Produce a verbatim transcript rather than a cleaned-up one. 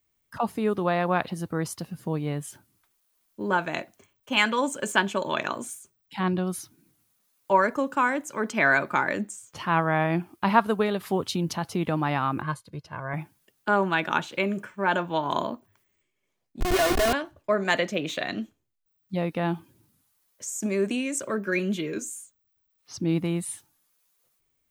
Coffee all the way. I worked as a barista for four years. Love it. Candles, essential oils. Candles. Oracle cards or tarot cards? Tarot. I have the Wheel of Fortune tattooed on my arm. It has to be tarot. Oh my gosh, incredible. Yoga or meditation? Yoga. Smoothies or green juice? Smoothies.